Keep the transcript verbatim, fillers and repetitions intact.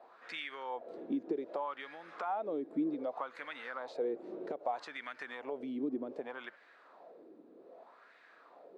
il territorio montano e quindi in una qualche maniera essere capace di mantenerlo vivo, di mantenere le